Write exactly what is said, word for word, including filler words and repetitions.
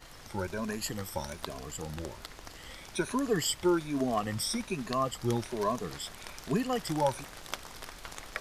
for a donation of five dollars or more. To further spur you on in seeking God's will for others, we'd like to offer